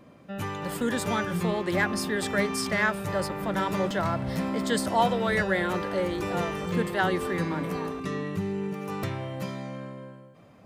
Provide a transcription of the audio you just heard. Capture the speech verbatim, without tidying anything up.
The food is wonderful, the atmosphere is great, staff does a phenomenal job. It's just all the way around a uh, good value for your money.